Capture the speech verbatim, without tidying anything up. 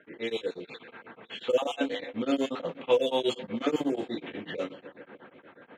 is sun, moon opposed, moon will be conjunct.